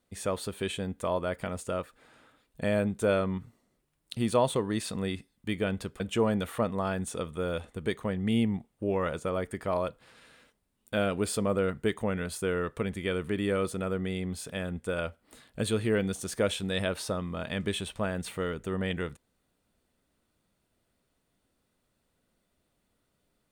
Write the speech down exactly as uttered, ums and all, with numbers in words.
self-sufficient, all that kind of stuff. And um, he's also recently begun to join the front lines of the, the Bitcoin meme war, as I like to call it, uh, with some other Bitcoiners. They're putting together videos and other memes. And uh, as you'll hear in this discussion, they have some uh, ambitious plans for the remainder of